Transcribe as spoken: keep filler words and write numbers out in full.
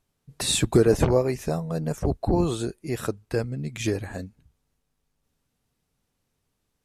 Tessegra twaɣit-a anafukuz i yixeddamen i ijerḥen.